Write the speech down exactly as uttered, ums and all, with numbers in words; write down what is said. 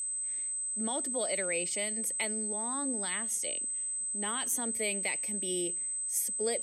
multiple iterations and long lasting, not something that can be split